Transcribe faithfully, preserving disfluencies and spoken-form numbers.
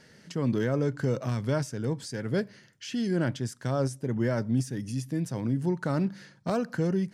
Ce o îndoială că avea să le observe și în acest caz trebuia admisă existența unui vulcan, al cărui